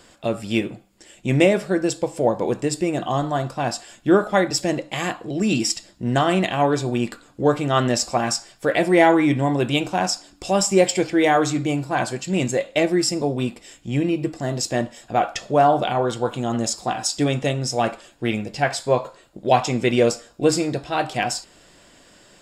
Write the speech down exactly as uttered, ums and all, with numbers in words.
of you. You may have heard this before, but with this being an online class, you're required to spend at least nine hours a week working on this class for every hour you'd normally be in class, plus the extra three hours you'd be in class, which means that every single week you need to plan to spend about twelve hours working on this class, doing things like reading the textbook, watching videos, listening to podcasts.